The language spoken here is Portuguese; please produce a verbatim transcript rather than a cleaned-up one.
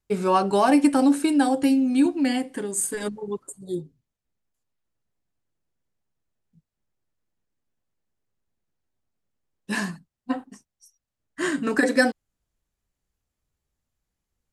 Agora que tá no final, tem mil metros. Eu não vou conseguir. Nunca diga